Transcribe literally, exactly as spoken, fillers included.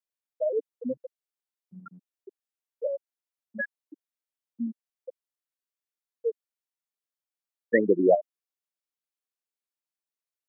thing to be